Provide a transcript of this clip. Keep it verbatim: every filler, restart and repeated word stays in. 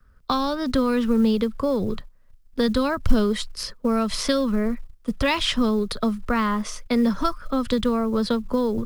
All the doors were made of gold. The doorposts were of silver, the thresholds of brass, and the hook of the door was of gold.